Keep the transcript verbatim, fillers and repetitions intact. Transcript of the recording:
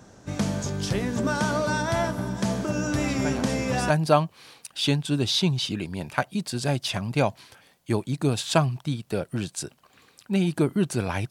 三章先知的信息里面，他一直在强调有一个上帝的日子，那一个日子来